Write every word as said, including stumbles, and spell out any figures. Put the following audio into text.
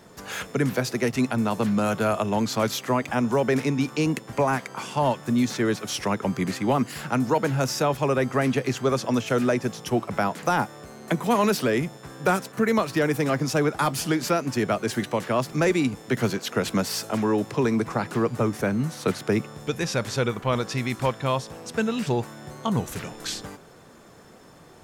But investigating another murder alongside Strike and Robin in The Ink Black Heart, the new series of Strike on B B C One. And Robin herself, Holliday Grainger, is with us on the show later to talk about that. And quite honestly, that's pretty much the only thing I can say with absolute certainty about this week's podcast. Maybe because it's Christmas and we're all pulling the cracker at both ends, so to speak. But this episode of the Pilot T V podcast has been a little unorthodox.